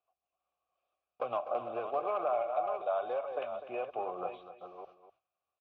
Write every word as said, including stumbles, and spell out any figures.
Bueno, de acuerdo a la, a la alerta emitida por la